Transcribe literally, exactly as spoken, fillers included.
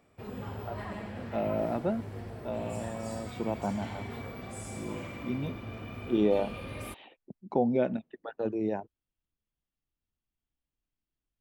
uh, apa uh, surat tanah ini. Iya, kok nggak nanti bakal dia